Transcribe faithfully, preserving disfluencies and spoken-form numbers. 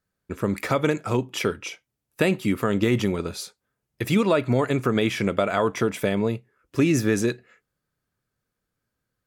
from Covenant Hope Church. Thank you for engaging with us. If you would like more information about our church family, please visit